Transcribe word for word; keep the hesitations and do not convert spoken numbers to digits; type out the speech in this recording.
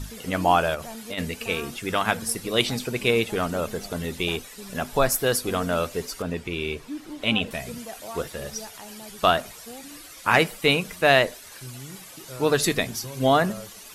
in Yamato in the cage. We don't have the stipulations for the cage. We don't know if it's going to be an apuestas. We don't know if it's going to be anything with this. But I think that, well, there's two things. One,